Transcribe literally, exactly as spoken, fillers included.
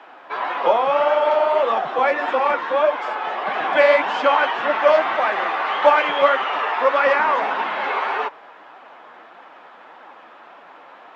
Oh, the fight is on, folks. Big shots from both fighters. Body work from Ayala.